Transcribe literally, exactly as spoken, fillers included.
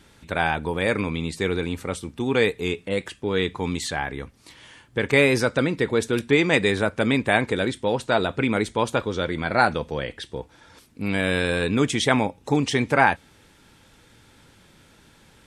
tra governo, Ministero delle Infrastrutture e Expo e commissario. Perché è esattamente questo il tema ed è esattamente anche la risposta, la prima risposta a cosa rimarrà dopo Expo. Eh, noi ci siamo concentrati